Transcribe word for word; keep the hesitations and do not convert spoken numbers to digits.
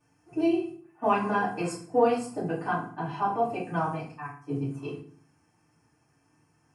Thirdly, Roraima is poised to become a hub of economic activity.